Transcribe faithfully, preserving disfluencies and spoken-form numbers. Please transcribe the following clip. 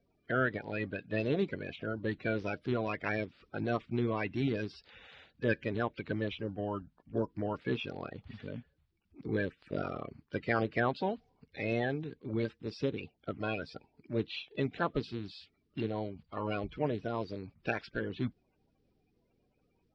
arrogantly, but than any commissioner, because I feel like I have enough new ideas that can help the commissioner board work more efficiently okay. with uh, the county council and with the city of Madison, which encompasses, you know, around twenty thousand taxpayers who